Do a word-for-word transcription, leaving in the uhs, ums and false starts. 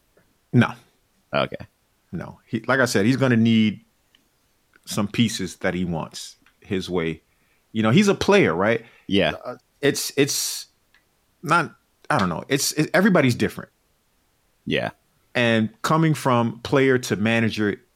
No. Okay. No. He, like I said, he's going to need some pieces that he wants his way. You know, he's a player, right? Yeah. Uh, it's it's not, I don't know. It's it, everybody's different. Yeah. And coming from player to manager